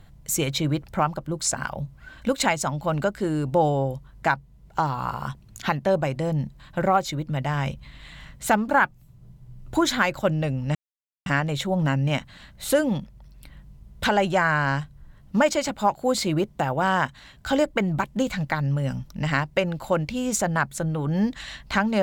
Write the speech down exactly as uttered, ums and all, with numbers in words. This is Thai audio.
เสียชีวิตพร้อมกับลูกสาวลูกชายสองคนก็คือโบกับฮันเตอร์ไบเดนรอดชีวิตมาได้สำหรับผู้ชายคนหนึ่งนะคะในช่วงนั้นเนี่ยซึ่งภรรยาไม่ใช่เฉพาะคู่ชีวิตแต่ว่าเขาเรียกเป็นบัดดี้ทางการเมืองนะคะเป็นคนที่สนับสนุนทั้งใน